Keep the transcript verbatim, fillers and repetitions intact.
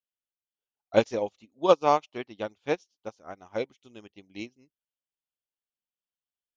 Als er auf die Uhr sah, stellte Jan fest, dass er eine halbe Stunde mit dem Lesen